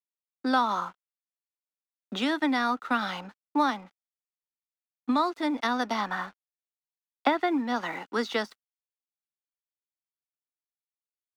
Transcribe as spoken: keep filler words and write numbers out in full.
Law. Juvenile crime, one. Moulton, Alabama. Evan Miller was just